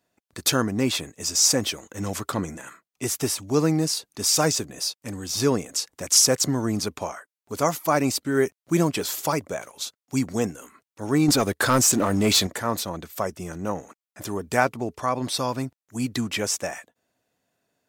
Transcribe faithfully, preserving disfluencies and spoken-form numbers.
Determination is essential in overcoming them. It's this willingness, decisiveness, and resilience that sets Marines apart. With our fighting spirit, we don't just fight battles, we win them. Marines are the constant our nation counts on to fight the unknown. And through adaptable problem solving, we do just that.